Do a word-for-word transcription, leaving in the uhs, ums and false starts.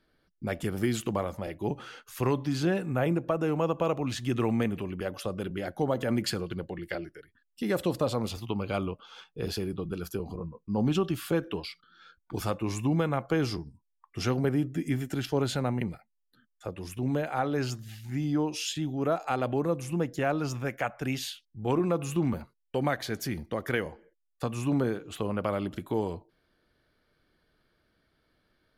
να κερδίζει τον Παναθηναϊκό, φρόντιζε να είναι πάντα η ομάδα πάρα πολύ συγκεντρωμένη του Ολυμπιακού στα ντέρμπι, ακόμα και αν ήξερε ότι είναι πολύ καλύτερη. Και γι' αυτό φτάσαμε σε αυτό το μεγάλο ε, σερί των τελευταίων χρόνων. Νομίζω ότι φέτος που θα τους δούμε να παίζουν, τους έχουμε δει ήδη τρεις φορές σε ένα μήνα. Θα τους δούμε άλλες δύο σίγουρα, αλλά μπορούν να τους δούμε και άλλες δεκατρείς. Μπορούν να τους δούμε. Το max, έτσι, το ακραίο. Θα τους δούμε στον επαναληπτικό